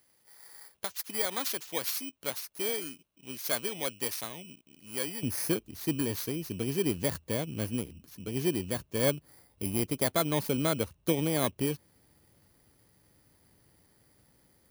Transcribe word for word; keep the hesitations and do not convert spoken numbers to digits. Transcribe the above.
Particulièrement cette fois-ci parce que, vous le savez, au mois de décembre, il y a eu une chute, il s'est blessé, il s'est brisé les vertèbres, imaginez, il s'est brisé les vertèbres, et il a été capable non seulement de retourner en piste,